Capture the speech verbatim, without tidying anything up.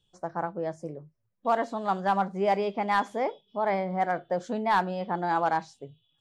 অবস্থা খারাপ হইয়াছিল। পরে শুনলাম যে আমার জিয়ারি এখানে আছে, পরে হেরাতে শুনে আমি এখানে আবার আসছি।